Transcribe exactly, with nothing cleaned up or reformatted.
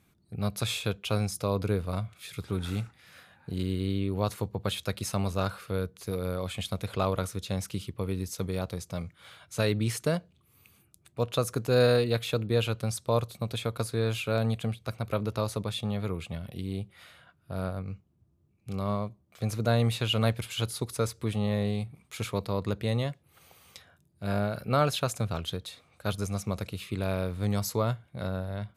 No coś się często odrywa wśród ludzi i łatwo popaść w taki samozachwyt, e, osiąść na tych laurach zwycięskich i powiedzieć sobie, ja to jestem zajebisty. Podczas gdy jak się odbierze ten sport, no to się okazuje, że niczym tak naprawdę ta osoba się nie wyróżnia. I em, no, więc wydaje mi się, że najpierw przyszedł sukces, później przyszło to odlepienie. E, No ale trzeba z tym walczyć. Każdy z nas ma takie chwile wyniosłe, e,